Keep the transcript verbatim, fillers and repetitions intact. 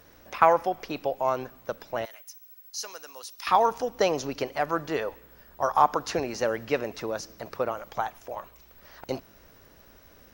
powerful people on the planet. Some of the most powerful things we can ever do are opportunities that are given to us and put on a platform. And